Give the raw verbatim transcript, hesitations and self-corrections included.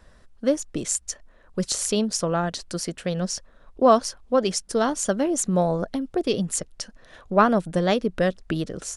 This beast, which seemed so large to Citrinus, was what is to us a very small and pretty insect, one of the ladybird beetles.